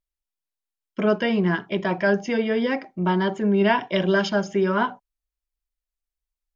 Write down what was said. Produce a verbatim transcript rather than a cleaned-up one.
Proteina eta kaltzio ioiak banatzen dira erlaxazioa